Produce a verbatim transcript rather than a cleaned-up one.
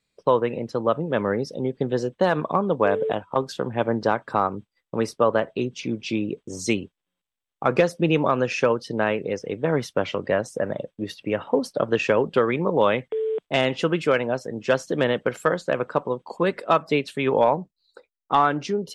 clothing into loving memories, and you can visit them on the web at hugs from heaven dot com, and we spell that H U G Z. Our guest medium on the show tonight is a very special guest, and it used to be a host of the show, Doreen Malloy, and she'll be joining us in just a minute. But first, I have a couple of quick updates for you all. On June